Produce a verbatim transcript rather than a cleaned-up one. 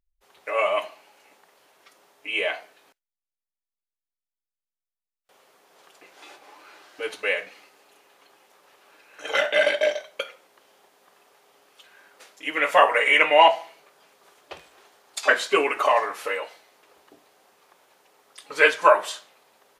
Uh, yeah. That's bad. Even if I would have ate them all, I still would have called it a fail. Because that's gross.